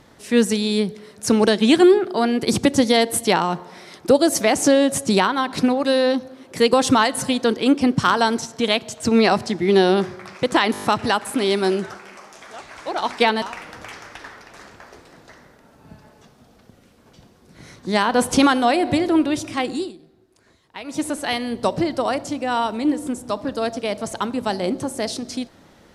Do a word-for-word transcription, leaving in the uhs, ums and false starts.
für Sie zu moderieren. Und ich bitte jetzt ja, Doris Wessels, Diana Knodel, Gregor Schmalzried und Inken Paland direkt zu mir auf die Bühne. Bitte einfach Platz nehmen. Oder auch gerne. Ja, das Thema neue Bildung durch K I. Eigentlich ist es ein doppeldeutiger, mindestens doppeldeutiger, etwas ambivalenter Session-Titel.